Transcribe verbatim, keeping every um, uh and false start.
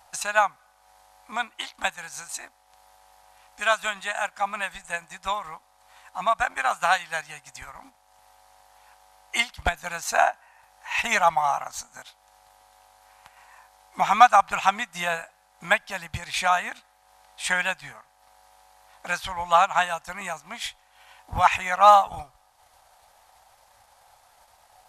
Selam'ın ilk medresesi. Biraz önce Erkam'ın evi dendi, doğru. Ama ben biraz daha ileriye gidiyorum. İlk medrese Hira mağarasıdır. Muhammed Abdülhamid diye Mekkeli bir şair şöyle diyor. Resulullah'ın hayatını yazmış. وَحِرَاءُ